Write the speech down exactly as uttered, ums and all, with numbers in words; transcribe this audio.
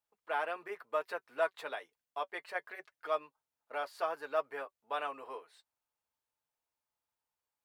प्रारम्भिक बचत लक्ष्यलाई अपेक्षाकृत कम र सहजलभ्य बनाउनुहोस्।